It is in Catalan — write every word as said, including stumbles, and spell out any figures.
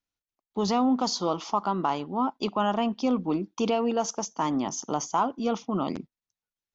Poseu un cassó al foc amb aigua i quan arrenqui el bull tireu-hi les castanyes, la sal i el fonoll.